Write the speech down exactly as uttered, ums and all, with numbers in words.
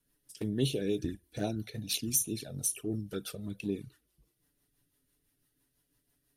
In Michael die Perlen kenne ich schließlich an das Totenbett von Madeleine.